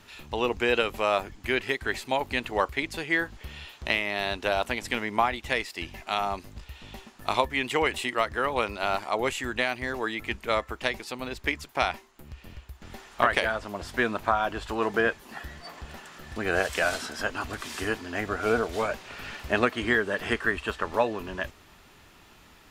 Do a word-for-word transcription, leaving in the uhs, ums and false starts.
a little bit of uh, good hickory smoke into our pizza here, and uh, I think it's going to be mighty tasty. Um, I hope you enjoy it, Sheetrock Girl, and uh, I wish you were down here where you could uh, partake of some of this pizza pie. All right, okay, guys, I'm going to spin the pie just a little bit. Look at that, guys. Is that not looking good in the neighborhood or what? And looky here, that hickory is just a rolling in it.